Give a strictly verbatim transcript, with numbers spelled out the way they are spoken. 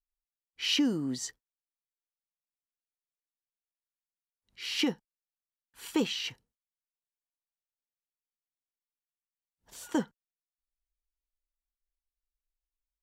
shoes. Sh, fish. Th,